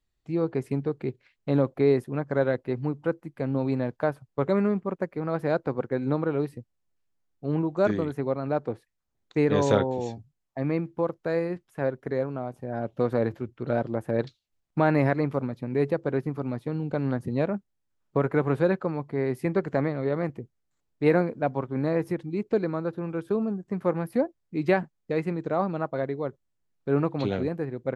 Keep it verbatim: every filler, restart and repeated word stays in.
que siento que en lo que es una carrera que es muy práctica no viene al caso. Porque a mí no me importa que es una base de datos, porque el nombre lo dice, un lugar donde Sí, se guardan datos. exacto, Pero sí. a mí me importa es saber crear una base de datos, saber estructurarla, saber manejar la información de ella, pero esa información nunca nos la enseñaron, porque los profesores como que siento que también, obviamente, vieron la oportunidad de decir, listo, le mando a hacer un resumen de esta información y ya, ya hice mi trabajo y me van a pagar igual. Pero uno como Claro. estudiante se le puede